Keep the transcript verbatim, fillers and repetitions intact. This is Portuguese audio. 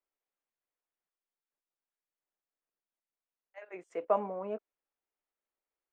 Delícia, pamonha.